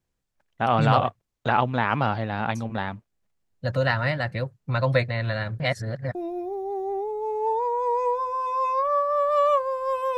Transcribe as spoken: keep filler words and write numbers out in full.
là ờ, Nhưng mà là là ông làm à hay là anh ông làm? là tôi làm ấy, là kiểu mà công việc này là làm cái sửa